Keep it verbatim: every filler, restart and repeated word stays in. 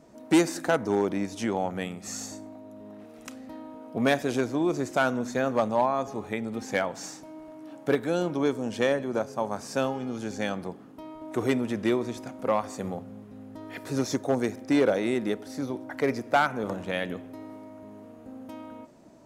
pescadores de homens. O Mestre Jesus está anunciando a nós o reino dos céus, pregando o evangelho da salvação e nos dizendo que o reino de Deus está próximo. É preciso se converter a ele, é preciso acreditar no evangelho.